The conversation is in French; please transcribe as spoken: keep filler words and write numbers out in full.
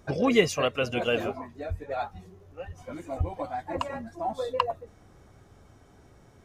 Grouillait sur la place de Grève.